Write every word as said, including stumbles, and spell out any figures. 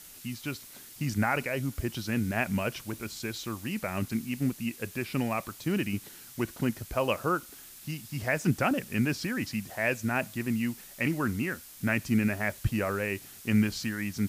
He's just, he's not a guy who pitches in that much with assists or rebounds, and even with the additional opportunity with Clint Capella hurt, he, he hasn't done it in this series. He has not given you anywhere near nineteen and a half P R A in this series, and